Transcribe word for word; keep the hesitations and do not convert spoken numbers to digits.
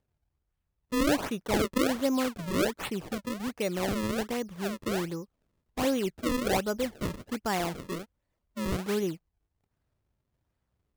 মই স্বীকাৰ কৰোঁ যে মই ঘৰত C C T V camera নলগাই ভুল কৰিলোঁ আৰু এতিয়া ইয়াৰ বাবে শাস্তি পাই আছোঁ। নাগৰিক